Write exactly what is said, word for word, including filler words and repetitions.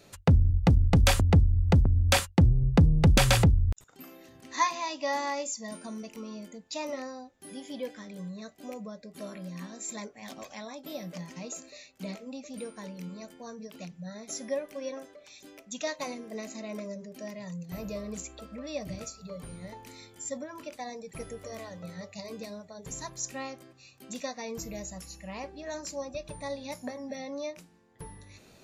Hai hai guys, welcome back to my YouTube channel. Di video kali ini aku mau buat tutorial slime L O L lagi ya guys. Dan di video kali ini aku ambil tema Sugar Queen. Jika kalian penasaran dengan tutorialnya, jangan di skip dulu ya guys videonya. Sebelum kita lanjut ke tutorialnya, kalian jangan lupa untuk subscribe. Jika kalian sudah subscribe, yuk langsung aja kita lihat bahan-bahannya.